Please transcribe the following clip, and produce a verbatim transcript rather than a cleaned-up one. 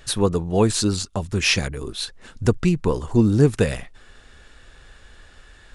These were the voices of the shadows, the people who lived there.